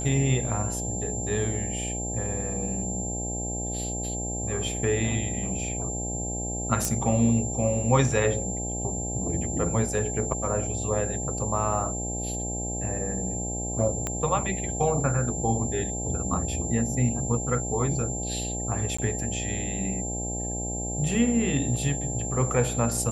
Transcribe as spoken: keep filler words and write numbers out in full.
que a, Deus, é, Deus fez assim com, com Moisés, né? Para Moisés preparar Josué para tomar, é, tomar meio que conta, né, do povo dele e tudo mais. E assim, outra coisa a respeito de, de, de, de procrastinação